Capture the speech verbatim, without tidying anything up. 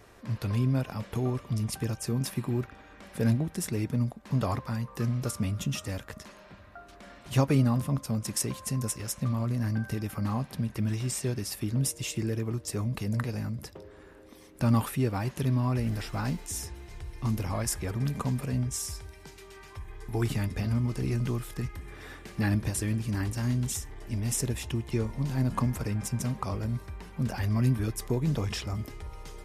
Unternehmer, Autor und Inspirationsfigur für ein gutes Leben und Arbeiten, das Menschen stärkt. Ich habe ihn Anfang zwanzig sechzehn das erste Mal in einem Telefonat mit dem Regisseur des Films Die Stille Revolution kennengelernt. Dann noch vier weitere Male in der Schweiz, an der H S G-Alumni-Konferenz, wo ich ein Panel moderieren durfte, in einem persönlichen eins eins, im S R F-Studio und einer Konferenz in Sankt Gallen und einmal in Würzburg in Deutschland.